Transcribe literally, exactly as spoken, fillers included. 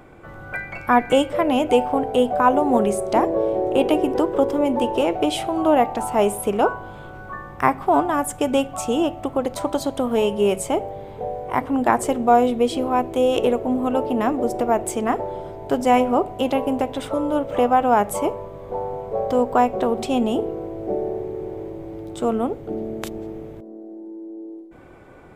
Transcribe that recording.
আর এইখানে দেখুন এই কালো মরিচটা, এটা কিন্তু প্রথমের দিকে বেশ সুন্দর একটা সাইজ ছিল, এখন আজকে দেখছি একটু করে ছোট ছোট হয়ে গিয়েছে। এখন গাছের বয়স বেশি হওয়াতে এরকম হলো কিনা বুঝতে পারছি না। তো যাই হোক, এটা কিন্তু একটা সুন্দর ফ্লেভারও আছে। তো কয়েকটা উঠিয়ে নিই, চলুন।